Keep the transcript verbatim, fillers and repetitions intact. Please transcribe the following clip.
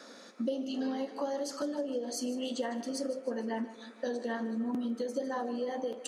Veintinueve cuadros coloridos y brillantes recuerdan los grandes momentos de la vida de Chopin.